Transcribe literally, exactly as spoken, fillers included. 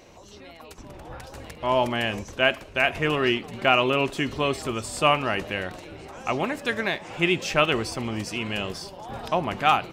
Oh man, that, that Hillary got a little too close to the sun right there. I wonder if they're gonna hit each other with some of these emails. Oh my god.